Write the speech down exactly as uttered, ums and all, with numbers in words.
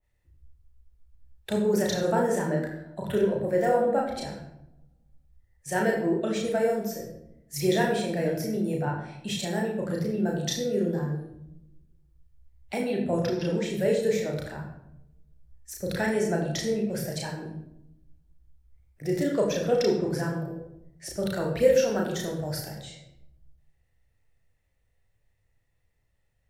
To był zaczarowany zamek, o którym opowiadała mu babcia. Zamek był olśniewający, z wieżami sięgającymi nieba i ścianami pokrytymi magicznymi runami. Emil poczuł, że musi wejść do środka. Spotkanie z magicznymi postaciami. Gdy tylko przekroczył próg zamku, spotkał pierwszą magiczną postać.